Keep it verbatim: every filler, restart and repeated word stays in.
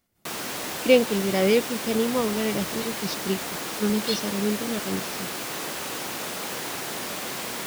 Creen que el verdadero cristianismo es una relación con Jesucristo, no necesariamente una religión.